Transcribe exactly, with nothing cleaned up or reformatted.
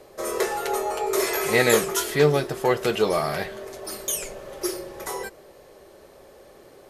And it feels like the fourth of July.